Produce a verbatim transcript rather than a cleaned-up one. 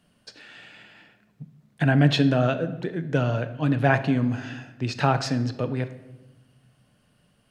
And I mentioned the, the, in a vacuum, these toxins, but we have